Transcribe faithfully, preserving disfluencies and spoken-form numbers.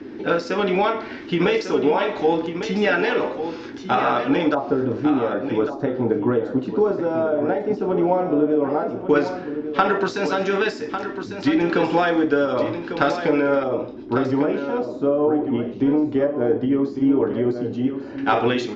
Uh, seventy-one, he makes a wine called Tignanello, uh, named after the vineyard he was taking the grapes, which it was uh, in nineteen seventy-one, believe it or not, it was one hundred percent Sangiovese. Didn't comply with the Tuscan uh, regulations, so it didn't get a D O C or D O C G appellation.